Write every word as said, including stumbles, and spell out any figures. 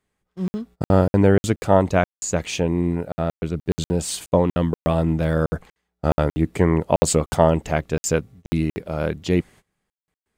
Mm-hmm. Uh, and there is a contact section. Uh, there's a business phone number on there. Uh, you can also contact us at the uh, J